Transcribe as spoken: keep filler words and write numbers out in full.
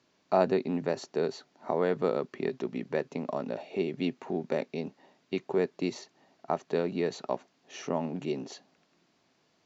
other investors however appear to be betting on A heavy pullback in equities after years of strong gains